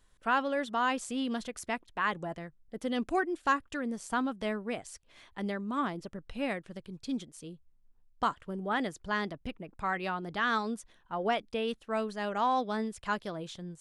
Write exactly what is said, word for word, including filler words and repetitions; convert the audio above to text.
Travelers by sea must expect bad weather. It's an important factor in the sum of their risk, and their minds are prepared for the contingency. But when one has planned a picnic party on the Downs, a wet day throws out all one's calculations.